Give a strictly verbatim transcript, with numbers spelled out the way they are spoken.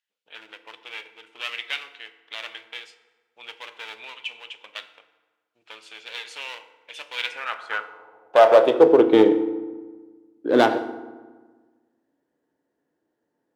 el deporte de, del fútbol americano, que claramente es un deporte de mucho, mucho contacto. Entonces, eso, esa podría ser una opción. Te la platico porque la,